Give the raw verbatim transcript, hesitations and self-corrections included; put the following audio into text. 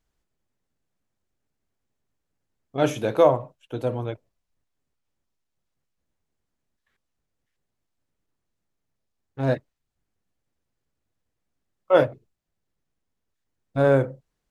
Ouais, je suis d'accord, hein. Je suis totalement d'accord. Ouais. Ouais. Ouais.